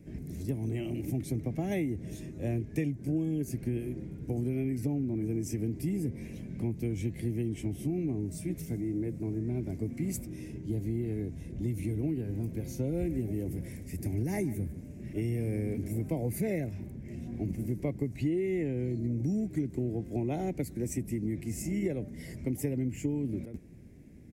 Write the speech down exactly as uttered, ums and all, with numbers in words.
Je veux dire, on est, on fonctionne pas pareil. À un tel point, c'est que, pour vous donner un exemple, dans les années soixante-dix, quand euh, j'écrivais une chanson, bah, ensuite, il fallait mettre dans les mains d'un copiste. Il y avait euh, les violons, il y avait vingt personnes, il y avait, enfin, c'était en live. Et euh, on ne pouvait pas refaire. On ne pouvait pas copier euh, une boucle qu'on reprend là, parce que là, c'était mieux qu'ici. Alors, comme c'est la même chose...